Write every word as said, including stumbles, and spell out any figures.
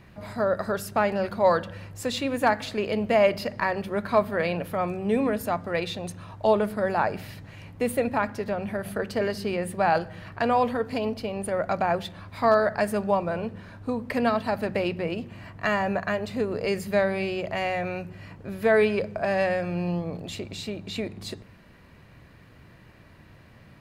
Her, her spinal cord. So she was actually in bed and recovering from numerous operations all of her life. This impacted on her fertility as well, and all her paintings are about her as a woman who cannot have a baby um, and who is very, um, very, um, she, she, she, she